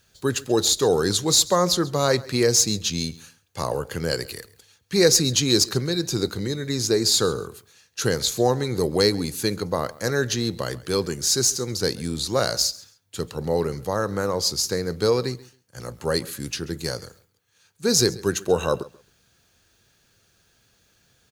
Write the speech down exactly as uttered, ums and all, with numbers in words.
Bridgeport Stories was sponsored by P S E G Power Connecticut. P S E G is committed to the communities they serve, transforming the way we think about energy by building systems that use less to promote environmental sustainability and a bright future together. Visit Bridgeport Harbor.